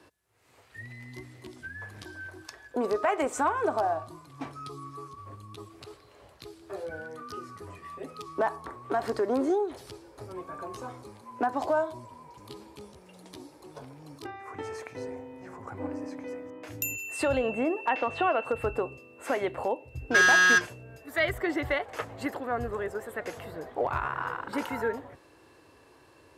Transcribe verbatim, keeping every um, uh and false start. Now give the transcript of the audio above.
Il ne veut pas descendre. Euh, qu'est-ce que tu fais? Bah, ma photo LinkedIn. On n'est pas comme ça. Bah pourquoi? Il faut les excuser. Il faut vraiment les excuser. Sur LinkedIn, attention à votre photo. Soyez pro, mais pas plus. Vous savez ce que j'ai fait? J'ai trouvé un nouveau réseau, ça s'appelle Qzone. Waouh. J'ai Qzone.